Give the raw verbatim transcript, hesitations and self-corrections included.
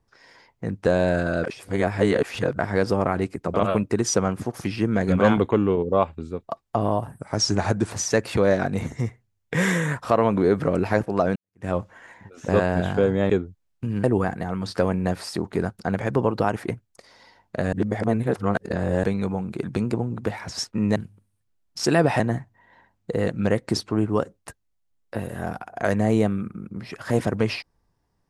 انت مش في حقيقة مش هيبقى حاجة ظاهرة عليك. طب انا اه، كنت لسه منفوخ في الجيم يا البامب جماعة. كله راح بالظبط. اه حاسس ان حد فساك شوية يعني. خرمك بإبرة ولا حاجة طلع منك الهوا. ف بالظبط، مش فاهم يعني كده. مم، حلو يعني على المستوى النفسي وكده. انا بحب برضو عارف ايه، آه اللي بحب ان كده آه بينج بونج. البينج بونج بيحسس ان بس لعبة حنة. آه مركز طول الوقت. آه عناية م- مش خايف ارمش.